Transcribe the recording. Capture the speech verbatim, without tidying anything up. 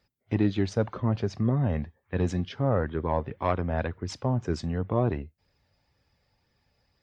It is your subconscious mind that is in charge of all the automatic responses in your body.